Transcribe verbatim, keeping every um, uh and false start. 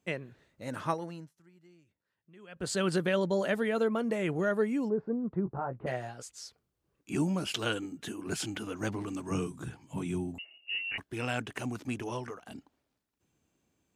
In. And Halloween three D. New episodes available every other Monday, wherever you listen to podcasts. You must learn to listen to the Rebel and the Rogue, or you'll not be allowed to come with me to Alderaan.